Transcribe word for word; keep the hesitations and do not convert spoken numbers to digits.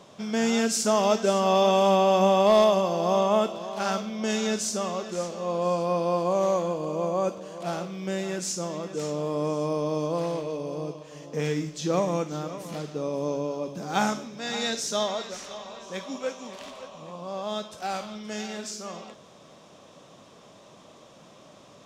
همه سادات همه سادات همه سادات ای جانم فدات همه سادات بگو بگو همه سادات